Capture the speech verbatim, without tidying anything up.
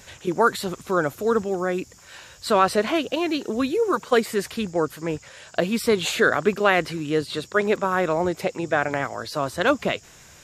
He works for an affordable rate. So I said, hey, Andy, will you replace this keyboard for me? Uh, he said, sure, I'll be glad to. He is. Just bring it by. It'll only take me about an hour. So I said, okay.